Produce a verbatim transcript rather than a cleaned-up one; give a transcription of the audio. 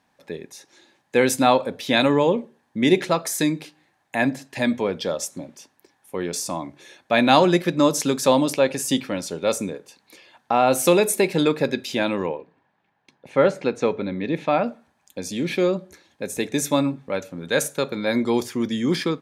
update. There is now a piano roll, MIDI clock sync, and tempo adjustment for your song. By now, Liquid Notes looks almost like a sequencer, doesn't it? Uh, so let's take a look at the piano roll. First, let's open a MIDI file, as usual. Let's take this one right from the desktop and then go through the usual